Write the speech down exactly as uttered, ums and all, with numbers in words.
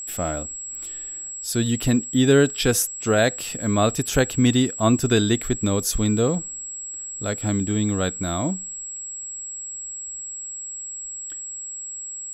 file. So you can either just drag a multi-track MIDI onto the Liquid Notes window, like I'm doing right now.